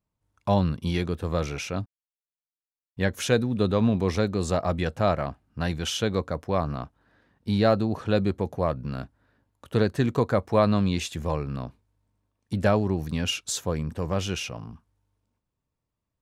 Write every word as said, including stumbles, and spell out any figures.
on i jego towarzysze, jak wszedł do domu Bożego za Abiatara, najwyższego kapłana, i jadł chleby pokładne, które tylko kapłanom jeść wolno, i dał również swoim towarzyszom.